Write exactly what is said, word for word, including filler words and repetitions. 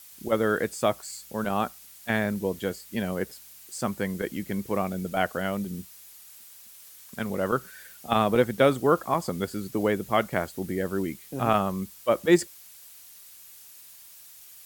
whether it sucks or not, and we'll just, you know, it's something that you can put on in the background and and whatever. Uh, but if it does work, awesome. This is the way the podcast will be every week. Mm-hmm. Um, but basically,